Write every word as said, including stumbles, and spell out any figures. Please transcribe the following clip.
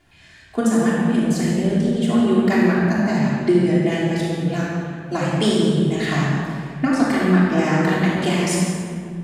คุณสามารถเห็นสไลเดอร์ที่ช่วงอายุการหมักตั้งแต่หลักเดือนนานไปจนถึงหลักหลายปีนะคะนอกจากการหมักแล้วการอัดแก๊ส